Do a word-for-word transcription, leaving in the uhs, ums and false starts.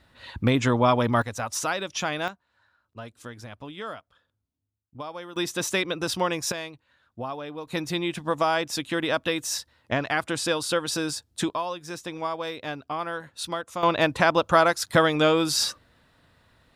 Major Huawei markets outside of China, like, for example, Europe. Huawei released a statement this morning saying Huawei will continue to provide security updates and after-sales services to all existing Huawei and Honor smartphone and tablet products, covering those